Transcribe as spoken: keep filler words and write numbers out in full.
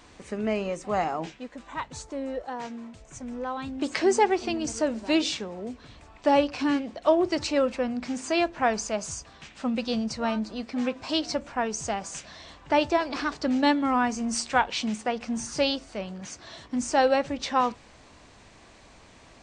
for me as well. You could perhaps do um, some lines. Because everything is so visual, they can, all the children can see a process from beginning to end. You can repeat a process. They don't have to memorise instructions, they can see things. And so every child